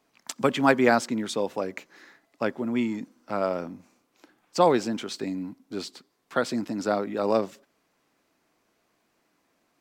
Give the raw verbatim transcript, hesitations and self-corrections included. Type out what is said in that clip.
But you might be asking yourself, like, like when we, uh, it's always interesting just pressing things out. I love